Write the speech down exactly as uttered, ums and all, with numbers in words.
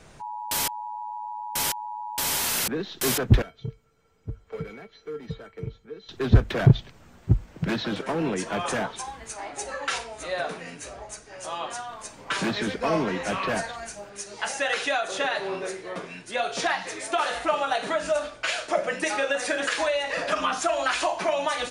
This is a test. For the next thirty seconds, this is a test. This is only a test. Yeah. This is only a test. I said it, yo, chat. Yo, chat started flowing like R Z A, perpendicular to the square. In my zone, I talk pro, my